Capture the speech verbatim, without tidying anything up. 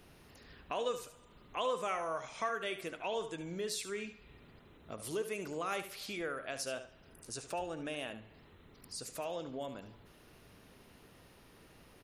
All of, all of our heartache and all of the misery of living life here as a, as a fallen man, as a fallen woman,